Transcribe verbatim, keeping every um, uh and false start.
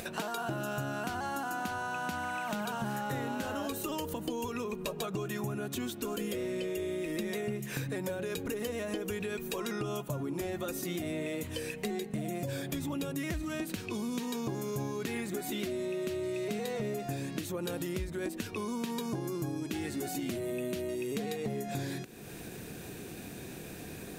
Ah, and I don't suffer follow. Papa God, you wanna true story, yeah. And I dey pray every day for love I will never see, yeah. Eh, eh. This one of these grace, ooh, this grace, yeah. This one of these grace, ooh, this grace, yeah.